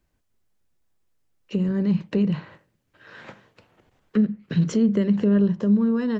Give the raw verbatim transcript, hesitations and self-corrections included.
Quedó en espera. Sí, tenés que verla, está muy buena.